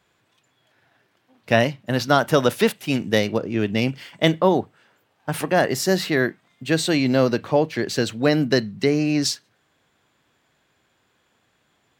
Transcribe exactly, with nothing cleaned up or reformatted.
Okay? And it's not till the fifteenth day what you would name. And, oh, I forgot. It says here, just so you know the culture, it says when the days